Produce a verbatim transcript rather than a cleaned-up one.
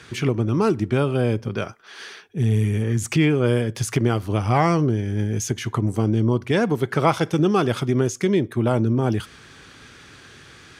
שלו בנמל, דיבר, אתה יודע, הזכיר את הסכמי אברהם, עסק שהוא כמובן מאוד גאה בו, וקרח את הנמל יחד עם ההסכמים, כי אולי הנמל